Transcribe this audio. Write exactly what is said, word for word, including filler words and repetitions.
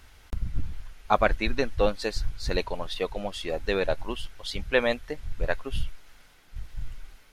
A partir de entonces se le conoció como ciudad de Veracruz o simplemente Veracruz.